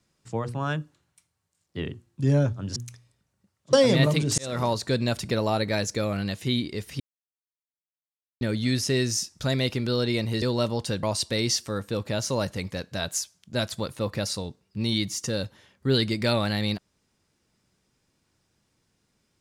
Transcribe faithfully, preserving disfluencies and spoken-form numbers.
fourth line, dude. Yeah, I'm just. I, mean, I think just... Taylor Hall is good enough to get a lot of guys going, and if he if he, you know, use his playmaking ability and his skill level to draw space for Phil Kessel, I think that that's that's what Phil Kessel needs to really get going. I mean.